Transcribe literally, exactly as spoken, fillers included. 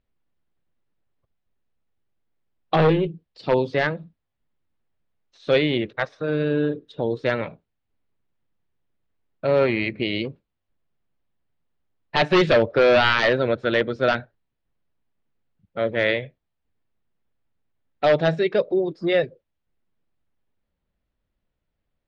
哎，抽象，所以它是抽象哦。鳄鱼皮，它是一首歌啊，还是什么之类？不是啦。OK，哦，它是一个物件。